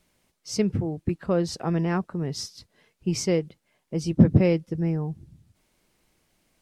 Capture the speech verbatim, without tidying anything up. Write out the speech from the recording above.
"Simple, because I'm an alchemist," he said as he prepared the meal.